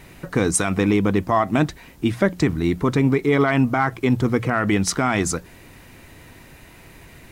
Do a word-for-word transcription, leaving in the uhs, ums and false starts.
workers and the Labour Department, effectively putting the airline back into the Caribbean skies.